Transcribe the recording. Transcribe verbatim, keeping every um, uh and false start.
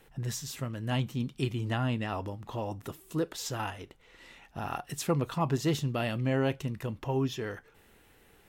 and this is from a nineteen eighty-nine album called The Flip Side. Uh, it's from a composition by American composer